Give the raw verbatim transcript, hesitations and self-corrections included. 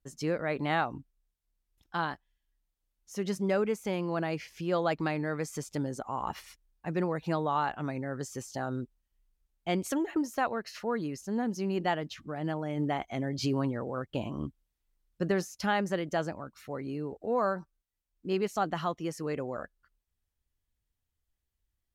Let's do it right now. Uh, so just noticing when I feel like my nervous system is off. I've been working a lot on my nervous system. And sometimes that works for you. Sometimes you need that adrenaline, that energy when you're working. But there's times that it doesn't work for you, or maybe it's not the healthiest way to work.